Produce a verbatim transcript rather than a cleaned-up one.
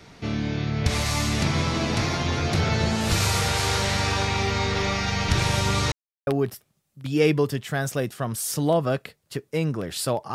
I would be able to translate from Slovak to English. So